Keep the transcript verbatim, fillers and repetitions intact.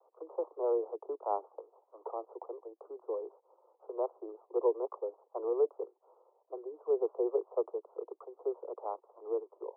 Princess Mary had two passions, and consequently two joys, her nephew, little Nicholas, and religion, and these were the favorite subjects of the prince's attacks and ridicule.